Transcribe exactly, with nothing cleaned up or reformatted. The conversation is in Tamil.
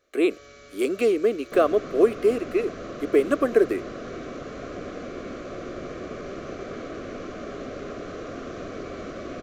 ட்ரெயின் எங்கேயுமே நிக்காம போயிட்டே இருக்கு. இப்ப என்ன பண்றது?